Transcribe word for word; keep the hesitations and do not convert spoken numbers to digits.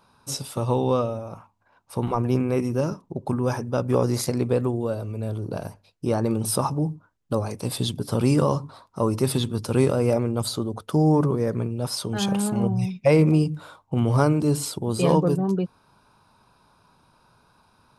بس فهو فهم عاملين النادي ده، وكل واحد بقى بيقعد يخلي باله من ال... يعني من صاحبه، لو هيتقفش بطريقة أو يتقفش بطريقة يعمل نفسه دكتور ويعمل نفسه مش عارف اه، محامي ومهندس يعني كلهم وظابط.